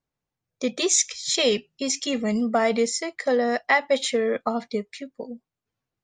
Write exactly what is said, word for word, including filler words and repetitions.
The disc shape is given by the circular aperture of the pupil.